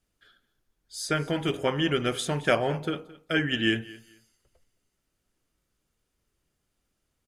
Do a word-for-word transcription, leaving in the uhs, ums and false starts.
cinquante-trois mille neuf cent quarante Ahuillé